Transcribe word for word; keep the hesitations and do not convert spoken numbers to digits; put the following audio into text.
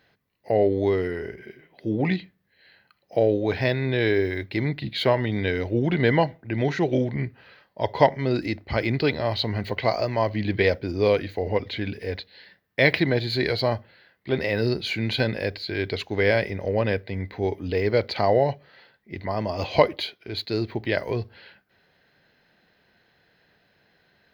og øh, rolig. Og han øh, gennemgik så min øh, rute med mig, Lemosio-ruten, og kom med et par ændringer, som han forklarede mig ville være bedre i forhold til at akklimatisere sig. Blandt andet synes han, at øh, der skulle være en overnatning på Lava Tower, et meget, meget højt sted på bjerget,